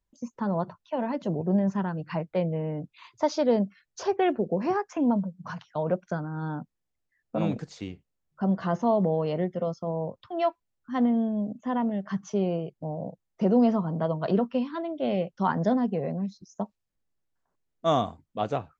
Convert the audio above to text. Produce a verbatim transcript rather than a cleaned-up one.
키르기스스탄어와 터키어를 할 줄 모르는 사람이 갈 때는 사실은 책을 보고 회화책만 보고 가기가 어렵잖아. 음, 그럼 그치. 그럼 가서 뭐 예를 들어서 통역하는 사람을 같이 뭐 대동해서 간다던가 이렇게 하는 게 더 안전하게 여행할 수 있어? 어, 맞아.